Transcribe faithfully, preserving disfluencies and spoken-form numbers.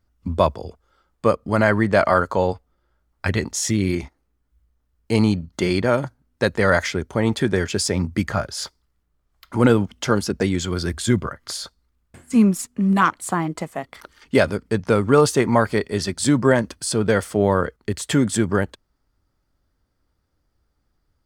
bubble. But when I read that article, I didn't see any data that they're actually pointing to. They're just saying because. One of the terms that they used was exuberance. Seems not scientific. Yeah, the the real estate market is exuberant, so therefore it's too exuberant.